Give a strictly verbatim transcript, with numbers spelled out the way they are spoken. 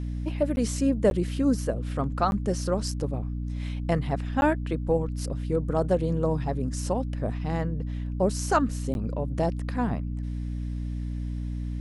I have received a refusal from Countess Rostova, and have heard reports of your brother-in-law having sought her hand or something of that kind.